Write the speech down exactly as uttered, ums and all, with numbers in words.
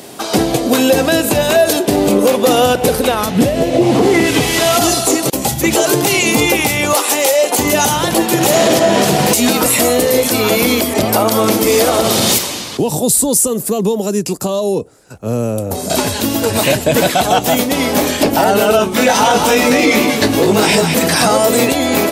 ولا ما زال الغربة تخلع بلادي في قلبي وحياتي عن بلادي بحالي أمرني وخصوصا في الالبوم غادي تلقاو آه انا ربي عاطيني وما حدك حاضرني